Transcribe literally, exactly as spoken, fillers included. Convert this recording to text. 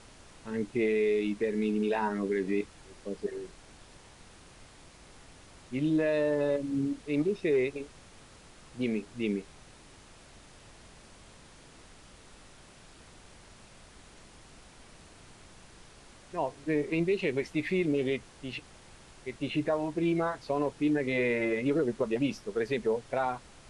anche i Termini di Milano, per esempio, cose. Il, ehm, e invece, dimmi, dimmi. No, e e invece questi film che ti, ci- che ti citavo prima sono film che io credo che tu abbia visto, per esempio, tra